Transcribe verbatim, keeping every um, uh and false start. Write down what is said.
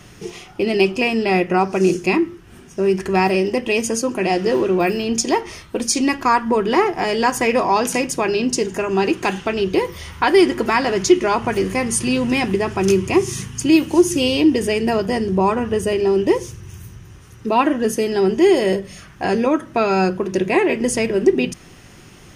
இந்த நெக்லைனில் ட்ரா பண்ணியிருக்கேன். ஸோ இதுக்கு வேறு எந்த ட்ரேசஸும் கிடையாது. ஒரு ஒன் இன்ச்சில் ஒரு சின்ன கார்ட்போர்டில் எல்லா சைடும் ஆல் சைட்ஸ் ஒன் இன்ச் இருக்கிற மாதிரி கட் பண்ணிவிட்டு அது இதுக்கு மேலே வச்சு ட்ரா பண்ணியிருக்கேன். அந்த ஸ்லீவுமே அப்படி தான் பண்ணியிருக்கேன். ஸ்லீவுக்கும் சேம் டிசைன் தான் வந்து அந்த பார்டர் டிசைனில் வந்து பார்டர் டிசைனில் வந்து லோட் கொடுத்துருக்கேன். ரெண்டு சைடு வந்து பீட்